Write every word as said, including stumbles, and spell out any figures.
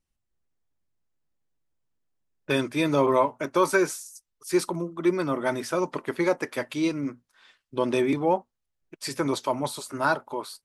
Te entiendo, bro. Entonces, sí es como un crimen organizado, porque fíjate que aquí en donde vivo existen los famosos narcos.